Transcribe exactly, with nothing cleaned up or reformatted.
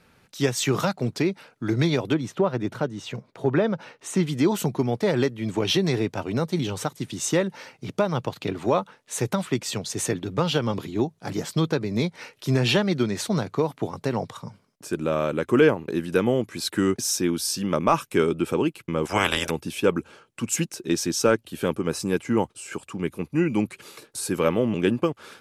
qui a su raconter le meilleur de l'histoire et des traditions. Problème, ces vidéos sont commentées à l'aide d'une voix générée par une intelligence artificielle, et pas n'importe quelle voix. Cette inflexion, c'est celle de Benjamin Briot, alias Nota Bene, qui n'a jamais donné son accord pour un tel emprunt. C'est de la, la colère, évidemment, puisque c'est aussi ma marque de fabrique. Ma voix, elle est identifiable tout de suite, et c'est ça qui fait un peu ma signature sur tous mes contenus. Donc, c'est vraiment mon gagne-pain.